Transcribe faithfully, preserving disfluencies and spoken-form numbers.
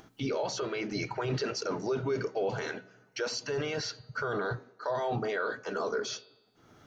He also made the acquaintance of Ludwig Uhland, Justinus Kerner, Karl Mayr and others.